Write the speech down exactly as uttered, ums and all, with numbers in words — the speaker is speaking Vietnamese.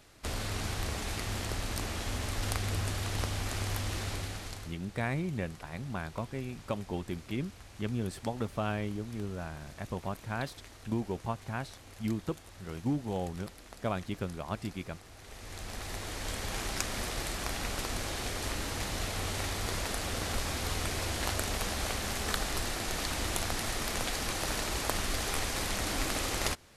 Những cái nền tảng mà có cái công cụ tìm kiếm giống như là Spotify, giống như là Apple Podcast, Google Podcast, YouTube, rồi Google nữa. Các bạn chỉ cần gõ Tiki Cầm.